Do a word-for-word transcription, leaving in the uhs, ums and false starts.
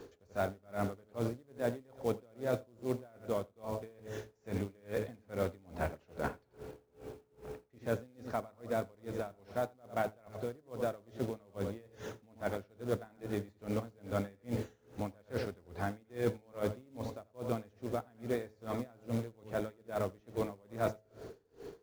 به سر میبرن و به تازگی به دلیل خودداری از حضور در دادگاه به سلول انفرادی منتقل شدند. پیش از این نیز خبرهایی درباره ضرب و شتم و بدرفتاری با دراویش گناه‌باری منتقل شده به بند دویست و نه زندان اوین منتشر شده بود. حمید مرادی، مصطفی دانشجو و امیر اسلامی از جمله وکلای دراویش گناه‌باری هست